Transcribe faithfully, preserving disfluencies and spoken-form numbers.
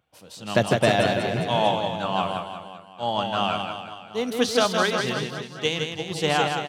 And I'm That's a bad idea. Oh, no. Oh, no. Then for some reason, Dan pulls out